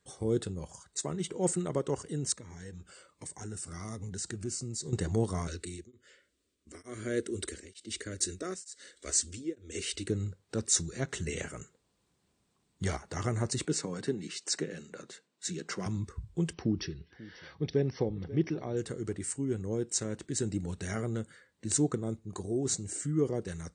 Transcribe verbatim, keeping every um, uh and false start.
heute noch, zwar nicht offen, aber doch insgeheim, auf alle Fragen des Gewissens und der Moral geben. Wahrheit und Gerechtigkeit sind das, was wir Mächtigen dazu erklären. Ja, daran hat sich bis heute nichts geändert. Siehe Trump und Putin. Und wenn vom Mittelalter über die frühe Neuzeit bis in die Moderne die sogenannten großen Führer der